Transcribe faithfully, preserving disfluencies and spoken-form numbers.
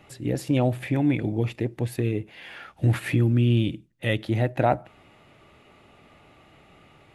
E assim, é um filme, eu gostei por ser um filme é, que retrata